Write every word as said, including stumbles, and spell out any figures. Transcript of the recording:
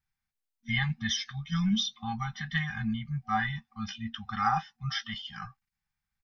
Während des Studiums arbeitete er nebenbei als Lithograph und Stecher.